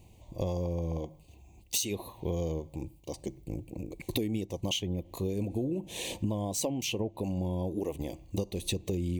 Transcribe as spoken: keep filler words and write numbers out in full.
всех, так сказать, кто имеет отношение к эм гэ у на самом широком уровне. Да, то есть это и